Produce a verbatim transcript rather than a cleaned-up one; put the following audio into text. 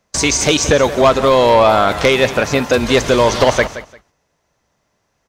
seis cero cuatro, uh, Keires trescientos diez de los doce.